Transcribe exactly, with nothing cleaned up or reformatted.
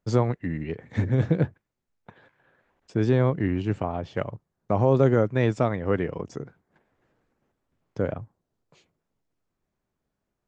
是用鱼耶，直接用鱼去发酵，然后那个内脏也会留着。对啊，